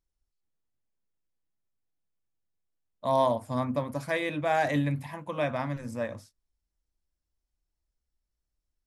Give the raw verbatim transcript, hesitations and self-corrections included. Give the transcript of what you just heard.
اه، فانت متخيل بقى الامتحان كله هيبقى عامل ازاي اصلا؟